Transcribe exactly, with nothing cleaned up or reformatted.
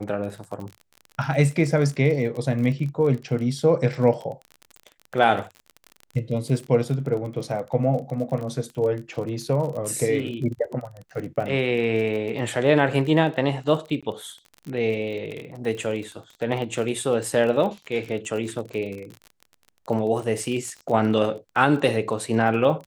encontrar de esa forma. Ajá, es que, ¿sabes qué? Eh, o sea, en México el chorizo es rojo. Claro. Entonces, por eso te pregunto, o sea, ¿cómo, cómo conoces tú el chorizo? A ver qué Sí. diría como en el choripán. Eh, en realidad en Argentina tenés dos tipos de, de chorizos. Tenés el chorizo de cerdo, que es el chorizo que, como vos decís, cuando antes de cocinarlo,